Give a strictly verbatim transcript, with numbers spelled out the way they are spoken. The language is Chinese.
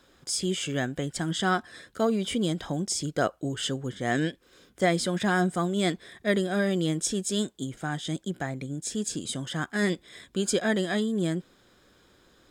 七十人被枪杀，高于去年同期的五十五人。在凶杀案方面，二零二二年迄今已发生一百零七起凶杀案，比起二零二一年